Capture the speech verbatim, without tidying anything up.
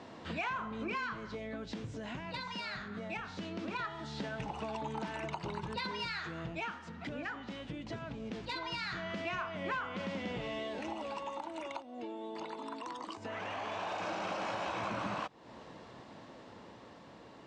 不要不要，要不要？不要不要，要不要？要不要？要不要？要不要？要要。